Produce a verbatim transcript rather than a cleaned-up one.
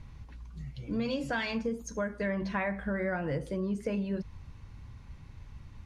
Many scientists work their entire career on this, and you say you have